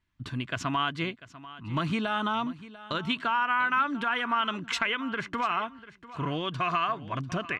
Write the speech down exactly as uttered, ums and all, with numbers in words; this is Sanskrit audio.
आधुनिकसमाजे महिलानाम् अधिकाराणां जायमानं क्षयं दृष्ट्वा क्रोधः वर्धते।